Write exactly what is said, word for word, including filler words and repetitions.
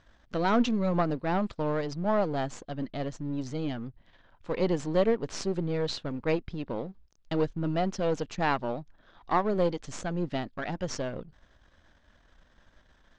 The lounging room on the ground floor is more or less of an Edison museum, for it is littered with souvenirs from great people and with mementos of travel, all related to some event or episode.